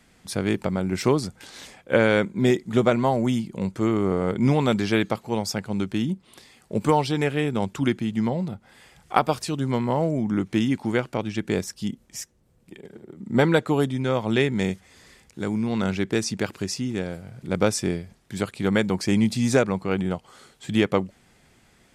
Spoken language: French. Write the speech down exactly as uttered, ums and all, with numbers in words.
vous savez, pas mal de choses. Euh, mais globalement, oui, on peut... Euh, nous, on a déjà les parcours dans cinquante-deux pays. On peut en générer dans tous les pays du monde à partir du moment où le pays est couvert par du G P S. Qui, euh, même la Corée du Nord l'est, mais là où nous, on a un G P S hyper précis, euh, là-bas, c'est plusieurs kilomètres, donc c'est inutilisable en Corée du Nord. Je me dis, il n'y a pas